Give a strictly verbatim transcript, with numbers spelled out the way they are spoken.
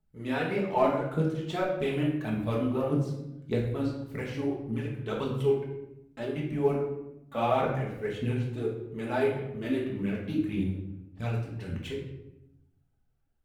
میانہِ آرڈرُٕ خٲطرٕ چھا پیمیٚنٹ کنفٔرم گٔمٕژ یتھ مَنٛز فرٛٮ۪شو مِلک ڈبل ژوٚٹ Ambi Pur car air freshener تہٕ مٮ۪لایٹ مِلٮ۪ٹ ملٹی گرٛین حٮ۪لتھ ڈرٛنٛک چھ؟